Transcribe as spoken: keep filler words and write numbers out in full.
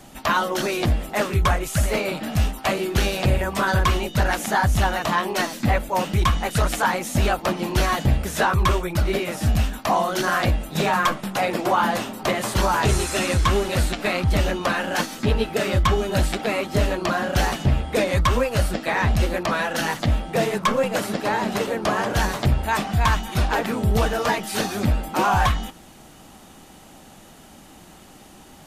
Halloween, everybody say Amen. Malam ini terasa sangat hangat. F O B, exercise, siap menyengat. Cause I'm doing this all night, young and wild, that's right. Ini gaya gue gak suka ya jangan marah. Ini gaya gue gak suka ya jangan marah. Gaya gue gak suka jangan marah. Gaya gue gak suka jangan marah. Haha, I do what I like to do. Alright.